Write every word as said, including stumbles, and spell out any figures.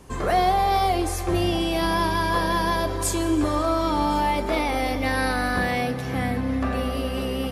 Raise me up to more than I can be.